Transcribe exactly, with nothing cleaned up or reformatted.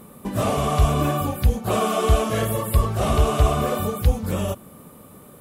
Amefufuka, amefufuka.